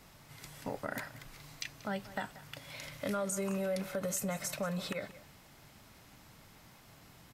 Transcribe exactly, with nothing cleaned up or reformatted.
four, like that. And I'll zoom you in for this next one here.